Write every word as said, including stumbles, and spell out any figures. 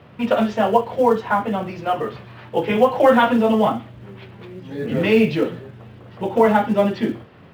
need to understand what chords happen on these numbers. Okay, what chord happens on the one? Major. Major. What chord happens on the two?